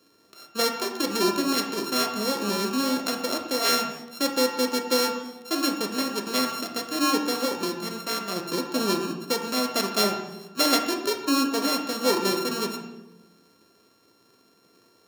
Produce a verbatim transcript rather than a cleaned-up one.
Với các hiệp định thương mại tự do thế hệ mới như e vê ép tê a, xê pê tê pê pê, doanh nghiệp Việt Nam Việt Nam sẽ có thêm nhiều cơ hội để tham gia vào chuỗi cung ứng dệt may toàn cầu. Đây là thách thức nhưng cũng là cơ hội để doanh nghiệp